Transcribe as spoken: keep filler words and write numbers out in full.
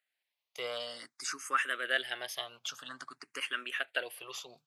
ت- تشوف واحدة بدلها مثلا، تشوف اللي انت كنت بتحلم بيه حتى لو فلوسه